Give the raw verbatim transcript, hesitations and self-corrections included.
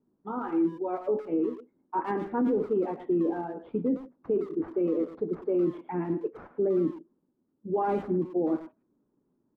mind were okay. Uh, and Tanjoti actually, uh, she did take to the stage, to the stage and explain why Singapore